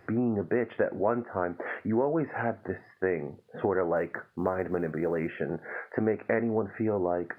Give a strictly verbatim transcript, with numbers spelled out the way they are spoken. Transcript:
being a bitch that one time, you always had this thing, sort of like mind manipulation, to make anyone feel like,